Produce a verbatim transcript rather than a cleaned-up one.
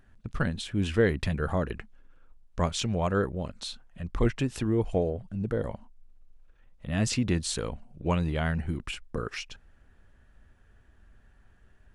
The prince, who was very tender-hearted, brought some water at once and pushed it through a hole in the barrel, and as he did so, one of the iron hoops burst.